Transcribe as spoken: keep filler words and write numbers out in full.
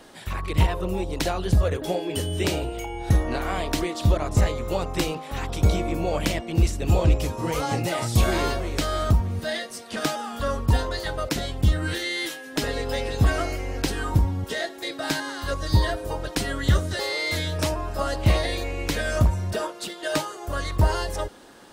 I could have a million dollars, but it won't mean a thing. Now I ain't rich, but I'll tell you one thing, I can give you more happiness than money can bring, and that's real.